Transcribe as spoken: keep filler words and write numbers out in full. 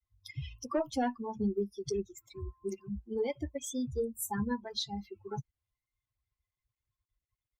Такого человека можно увидеть и в других странах мира, но это по сей день самая большая фигура